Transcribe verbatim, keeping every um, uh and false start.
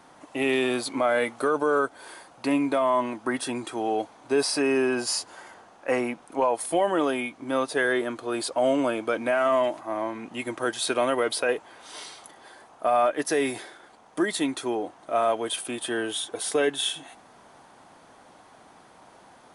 is my Gerber Ding Dong breaching tool. This is a, well, formerly military and police only, but now um, you can purchase it on their website. Uh, it's a breaching tool uh, which features a sledge